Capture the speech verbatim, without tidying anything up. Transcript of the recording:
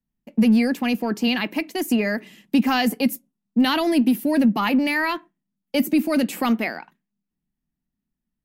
the year twenty fourteen. I picked this year because it's not only before the Biden era, it's before the Trump era.